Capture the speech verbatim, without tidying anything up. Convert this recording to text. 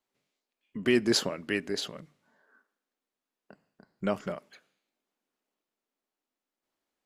Beat this one, beat this one. Knock knock.